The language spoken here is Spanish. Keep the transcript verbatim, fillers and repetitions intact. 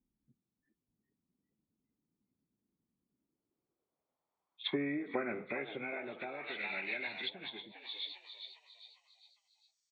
Sí, bueno, puede sonar alocado, pero en realidad la empresa necesita.